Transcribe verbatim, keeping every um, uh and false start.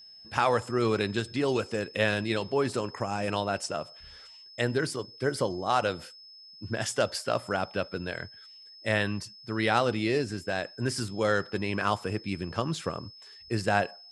power through it and just deal with it. And, you know, boys don't cry and all that stuff. And there's a, there's a lot of messed up stuff wrapped up in there. And the reality is, is that, and this is where the name Alpha Hippie even comes from, is that